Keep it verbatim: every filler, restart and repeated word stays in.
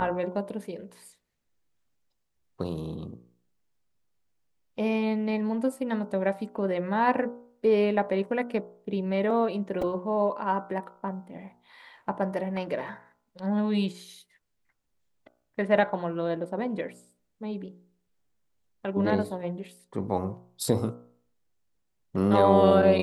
Marvel cuatrocientos. Uy, En el mundo cinematográfico de Marvel, la película que primero introdujo a Black Panther, a Pantera Negra. Uy, ¿qué será como lo de los Avengers? Maybe. ¿Alguna de los de- Avengers? supongo. Sí. No. Ay,